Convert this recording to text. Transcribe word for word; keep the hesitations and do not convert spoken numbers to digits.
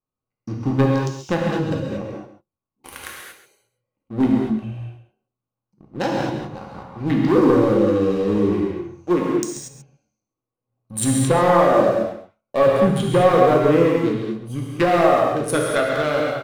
Vous pouvez cataloguer. Oui. Non. Oui, oui, oui. Oui. Du cœur. As-tu du cœur, Rodrigue? Du cœur, ça se t'apprend.